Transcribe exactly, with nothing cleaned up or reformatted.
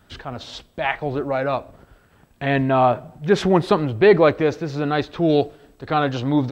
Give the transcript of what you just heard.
Just kind of spackles it right up. And uh, just when something's big like this, this is a nice tool to kind of just move